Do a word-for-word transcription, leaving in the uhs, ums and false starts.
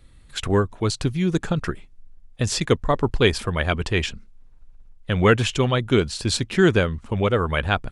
Next work was to view the country and seek a proper place for my habitation, and where to store my goods to secure them from whatever might happen.